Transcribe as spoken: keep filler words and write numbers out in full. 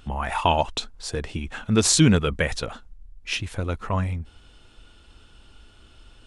"My heart," said he, "and the sooner the better." She fell a-crying.